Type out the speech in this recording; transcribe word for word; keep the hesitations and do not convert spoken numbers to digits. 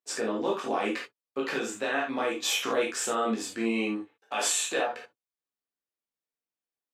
it's going to look like, because that might strike some as being a step